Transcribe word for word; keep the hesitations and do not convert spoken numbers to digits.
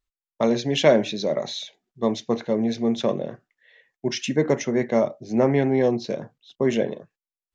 "Ale zmieszałem się zaraz, bom spotkał niezmącone, uczciwego człowieka znamionujące spojrzenie."